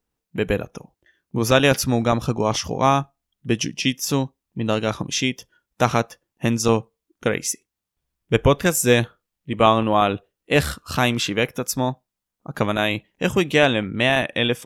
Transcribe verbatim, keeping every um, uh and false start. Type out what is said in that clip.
בבלאטור. גוזלי עצמו הוא גם חגורה שחורה בג'ו-ג'יטסו מדרגה חמישית תחת הנזו גרייסי. בפודקאסט זה דיברנו על איך חיים שיווק את עצמו, הכוונה היא איך הוא הגיע ל-מאה אלף